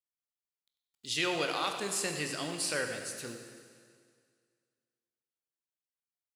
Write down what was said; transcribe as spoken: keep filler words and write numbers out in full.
Gilles would often send his own servants to